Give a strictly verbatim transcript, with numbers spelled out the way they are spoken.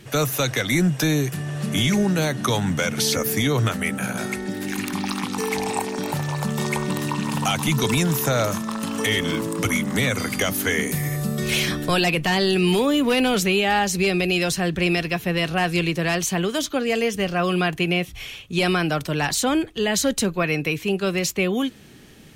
taza caliente y una conversación amena. Aquí comienza el primer café. Hola, ¿qué tal? Muy buenos días. Bienvenidos al primer café de Radio Litoral. Saludos cordiales de Raúl Martínez y Amanda Ortola. Son las ocho cuarenta y cinco de este último